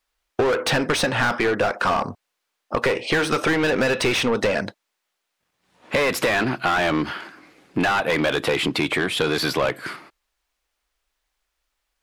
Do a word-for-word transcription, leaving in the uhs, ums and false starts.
or at ten percent happier dot com. Okay, here's the three-minute meditation with Dan. Hey, it's Dan. I am not a meditation teacher, so this is like